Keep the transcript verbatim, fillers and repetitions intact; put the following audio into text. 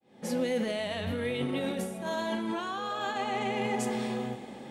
With every new